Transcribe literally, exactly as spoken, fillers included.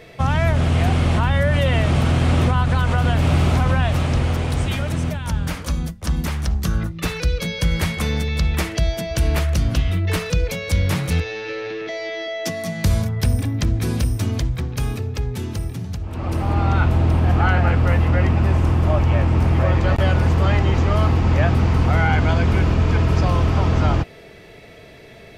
Fire? Yeah. Fire it is. Rock on, brother. All right. See you in the sky. Uh, all right, my friend. You ready for this? Oh, yes. You want to jump out of this plane? You sure? Yeah. All right, brother. Good. Good song. Thumbs up.